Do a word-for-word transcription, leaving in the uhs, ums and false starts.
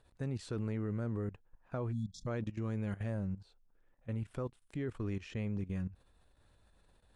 Then he suddenly remembered how he had tried to join their hands, and he felt fearfully ashamed again.